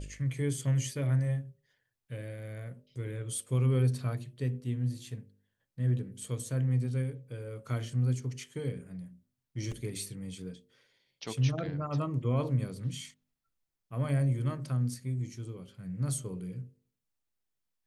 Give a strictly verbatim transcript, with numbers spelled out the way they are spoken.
Çünkü sonuçta hani e, böyle bu sporu böyle takipte ettiğimiz için ne bileyim sosyal medyada e, karşımıza çok çıkıyor ya hani vücut geliştirmeciler. Çok Şimdi çıkıyor, harbiden evet. adam doğal mı yazmış? Ama yani Yunan tanrısı gibi vücudu var. Hani nasıl oluyor?